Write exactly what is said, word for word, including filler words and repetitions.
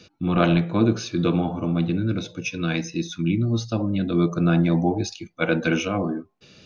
Моральний кодекс свідомого громадянина розпочинається із сумлінного ставлення до виконання обов'язків перед державою.